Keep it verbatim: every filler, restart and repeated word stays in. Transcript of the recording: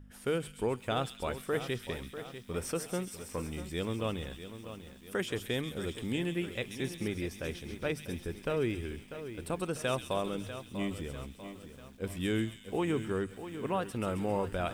First broadcast by Fresh F M with assistance from New Zealand On Air. Fresh F M is a community access media station based in Te Tauihu, the top of the South Island, New Zealand. If you or your group would like to know more about